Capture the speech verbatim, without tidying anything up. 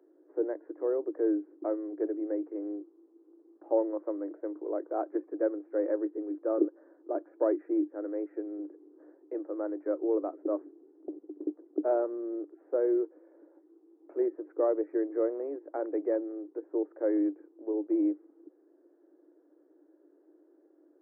for next tutorial, because I'm going to be making Pong or something simple like that, just to demonstrate everything we've done, like sprite sheets, animations, input manager, all of that stuff. Um, so please subscribe if you're enjoying these, and again, the source code will be